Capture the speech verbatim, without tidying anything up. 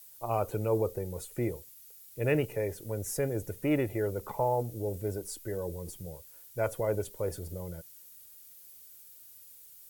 uh, to know what they must feel. In any case, when sin is defeated here, the calm will visit Spira once more. That's why this place is known as